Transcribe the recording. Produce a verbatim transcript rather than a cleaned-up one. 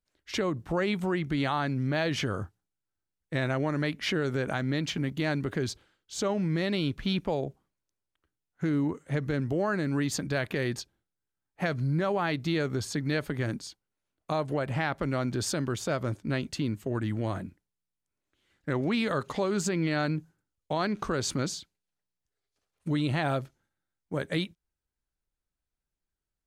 showed bravery beyond measure. And I want to make sure that I mention again, because so many people who have been born in recent decades have no idea the significance of what happened on December seventh, nineteen forty-one. Now, we are closing in on Christmas. We have, what, eight?